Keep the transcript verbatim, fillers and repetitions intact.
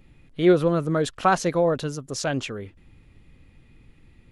He was one of the most classic orators of the century.